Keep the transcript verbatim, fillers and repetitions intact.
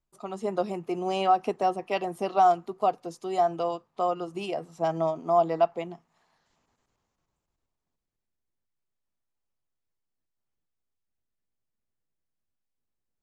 conociendo gente nueva, que te vas a quedar encerrado en tu cuarto estudiando todos los días, o sea, no, no vale la pena.